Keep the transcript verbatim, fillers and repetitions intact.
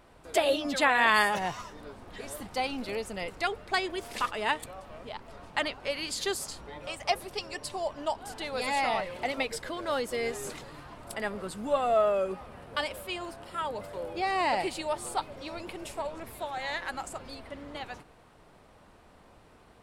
Danger! It's the danger, isn't it? Don't play with fire. Yeah. And it, it, it's just... It's everything you're taught not to do as yeah. a child. And it makes cool noises. And everyone goes, whoa. And it feels powerful. Yeah. Because you are su- you're in control of fire, and that's something you can never...